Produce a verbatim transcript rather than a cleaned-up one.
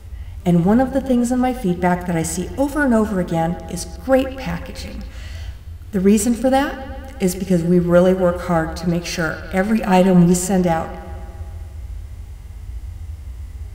And one of the things in my feedback that I see over and over again is great packaging. The reason for that is because we really work hard to make sure every item we send out